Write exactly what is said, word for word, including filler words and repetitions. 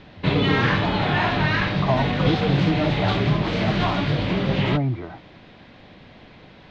Call Chris Ranger.